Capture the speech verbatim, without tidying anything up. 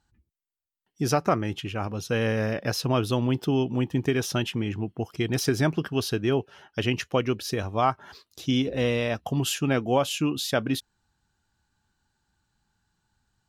Exatamente, Jarbas. É, essa é uma visão muito, muito interessante mesmo, porque nesse exemplo que você deu, a gente pode observar que é como se o negócio se abrisse